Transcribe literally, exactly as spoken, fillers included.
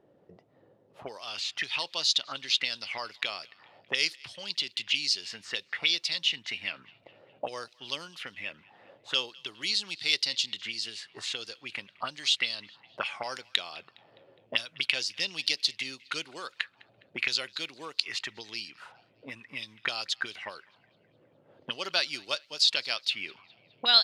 for us to help us to understand the heart of God. They've pointed to Jesus and said, pay attention to him or learn from him. So the reason we pay attention to Jesus is so that we can understand the heart of God, uh, because then we get to do good work, because our good work is to believe in, in God's good heart. Now, what about you? What, what stuck out to you? Well,